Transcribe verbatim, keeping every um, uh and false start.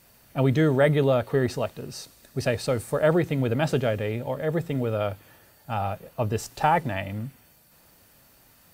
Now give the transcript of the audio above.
And we do regular query selectors. We say, so for everything with a message I D or everything with a uh, of this tag name,